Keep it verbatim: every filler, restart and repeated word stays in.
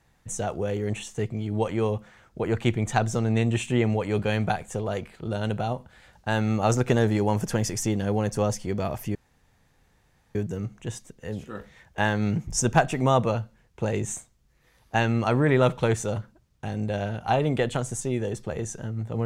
It's that where your interest is taking you, what you're what you're keeping tabs on in the industry, and what you're going back to like learn about. Um, I was looking over your one for twenty sixteen. And I wanted to ask you about a few of them. Just in, sure. Um, so the Patrick Marber plays. Um, I really love Closer, and uh, I didn't get a chance to see those plays. Um, I